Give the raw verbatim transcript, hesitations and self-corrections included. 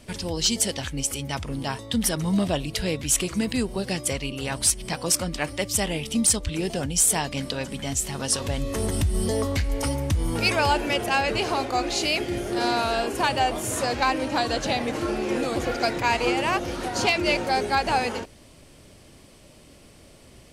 საქართველოში ცოტა ხნის წინ დაბრუნდა, თუმცა მომავალი თვეების გეგმები უკვე გაწერილი აქვს. თაკოს კონტრაქტებს არაერთი მსოფლიო დონის სააგენტოებიდან სთავაზობენ. პირველად მე წავედი ჰონკონგში, სადაც განვითარდა ჩემი, ну, ასე ვთქვათ, კარიერა. შემდეგ გადავედი